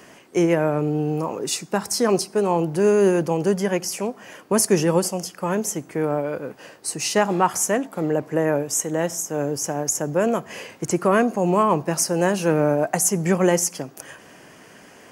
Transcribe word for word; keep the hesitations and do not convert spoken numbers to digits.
Et euh, je suis partie un petit peu dans deux, dans deux directions. Moi, ce que j'ai ressenti quand même, c'est que euh, ce cher Marcel, comme l'appelait euh, Céleste, euh, sa, sa bonne, était quand même pour moi un personnage euh, assez burlesque.